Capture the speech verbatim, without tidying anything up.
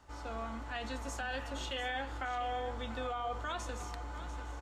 So um, I just decided to share how we do our process.